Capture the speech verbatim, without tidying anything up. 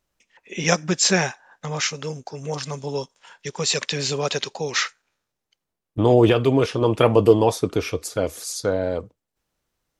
Як би це, на вашу думку, можна було якось активізувати також? Ну, я думаю, що нам треба доносити, що це все